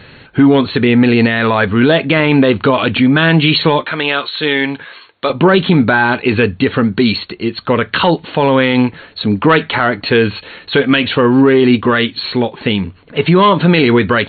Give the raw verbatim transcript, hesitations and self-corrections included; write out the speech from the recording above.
Who Wants to Be a Millionaire live roulette game. They've got a Jumanji slot coming out soon. But Breaking Bad is a different beast. It's got a cult following, some great characters, so it makes for a really great slot theme. If you aren't familiar with Breaking